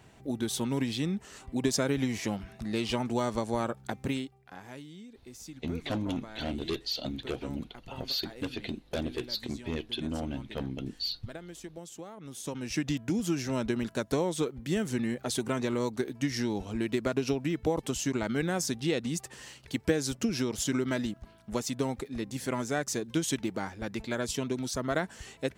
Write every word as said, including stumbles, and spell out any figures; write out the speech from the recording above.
ou de son origine ou de sa religion. Les gens doivent avoir appris à haïr et s'ils peuvent Incumbent candidates and government have significant benefits compared to non-incumbents. Madame, Monsieur, bonsoir. Nous sommes jeudi douze juin deux mille quatorze. Bienvenue à ce grand dialogue du jour. Le débat d'aujourd'hui porte sur la menace djihadiste qui pèse toujours sur le Mali. Voici donc les différents axes de ce débat. La déclaration de Moussa Mara est